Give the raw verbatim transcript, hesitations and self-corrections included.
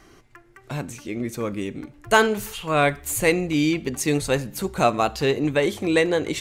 Hat sich irgendwie so ergeben. Dann fragt Sandy bzw. Zuckerwatte, in welchen Ländern ich